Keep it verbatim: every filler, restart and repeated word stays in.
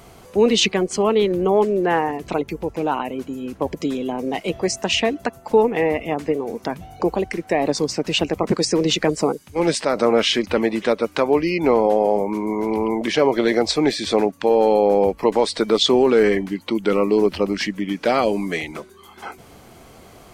undici canzoni non eh, tra le più popolari di Bob Dylan, e questa scelta come è avvenuta? Con quale criterio sono state scelte proprio queste undici canzoni? Non è stata una scelta meditata a tavolino, diciamo che le canzoni si sono un po' proposte da sole in virtù della loro traducibilità o meno.